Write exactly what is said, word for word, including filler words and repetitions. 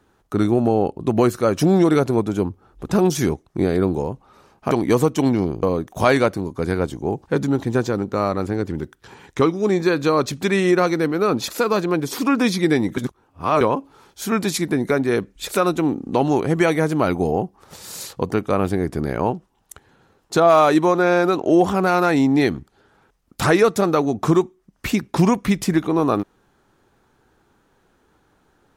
그리고 뭐 또 뭐 있을까요? 중국 요리 같은 것도 좀 뭐 탕수육 예, 이런 거 한 여섯 종류 어, 과일 같은 것까지 해가지고 해두면 괜찮지 않을까라는 생각이 듭니다. 결국은 이제 저 집들이를 하게 되면은 식사도 하지만 이제 술을 드시게 되니까 아, 술을 드시게 되니까 이제 식사는 좀 너무 헤비하게 하지 말고 어떨까 하는 생각이 드네요. 자, 이번에는 오하나하나이님 다이어트 한다고 그룹 피 그룹 피티를 끊어놨.